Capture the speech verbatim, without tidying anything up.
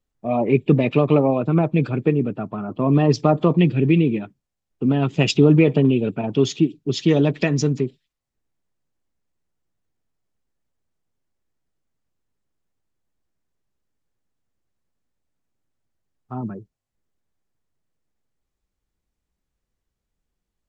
अ, एक तो बैकलॉग लगा हुआ था, मैं अपने घर पे नहीं बता पा रहा था, और मैं इस बार तो अपने घर भी नहीं गया, तो मैं फेस्टिवल भी अटेंड नहीं कर पाया, तो उसकी उसकी अलग टेंशन थी। हाँ भाई।